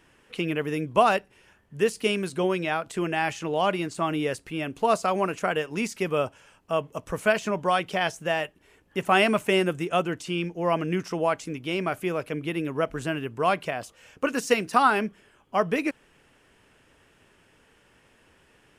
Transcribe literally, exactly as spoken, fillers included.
and everything, but this game is going out to a national audience on E S P N Plus. I want to try to at least give a, a, a professional broadcast that if I am a fan of the other team or I'm a neutral watching the game, I feel like I'm getting a representative broadcast. But at the same time, our biggest